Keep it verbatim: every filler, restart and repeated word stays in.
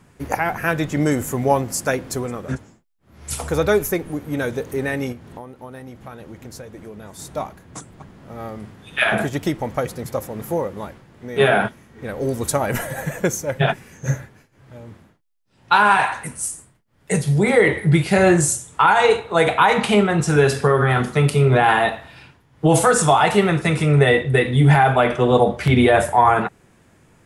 How, how did you move from one state to another? Because I don't think, you know, that in any, on, on any planet we can say that you're now stuck. Um, yeah. Because you keep on posting stuff on the forum, like, you know, yeah. you know, all the time. so, yeah. um. uh, it's, it's weird because I, like, I came into this program thinking that, well, first of all, I came in thinking that, that you had like the little P D F on